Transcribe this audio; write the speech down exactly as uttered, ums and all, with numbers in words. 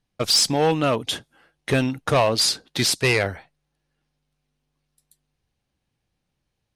of small note can cause despair.